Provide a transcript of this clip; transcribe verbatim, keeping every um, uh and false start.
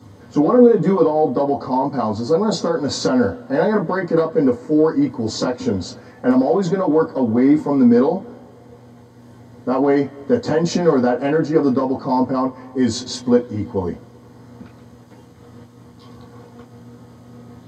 So what I'm going to do with all double compounds is I'm going to start in the center, and I'm going to break it up into four equal sections. And I'm always going to work away from the middle. That way, the tension or that energy of the double compound is split equally.